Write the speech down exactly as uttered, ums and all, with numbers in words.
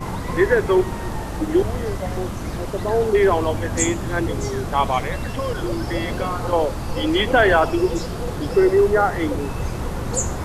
၄၃လူဦးရေပေါင်းတစ်သောင်းလေးထောင်လောက်နဲ့သေးစခန်းတွေကိုထားပါတယ်အချို့လူတွေကတော့ဒီနိစ္စရာသူတို့ဒီဆွေမျိုးများအိမ်ကို